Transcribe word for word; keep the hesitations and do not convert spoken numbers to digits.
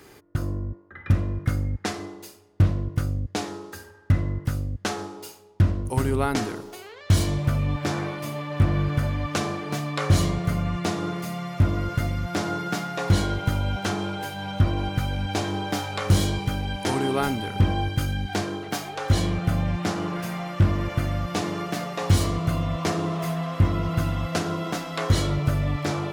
Oriolander. Oriolander.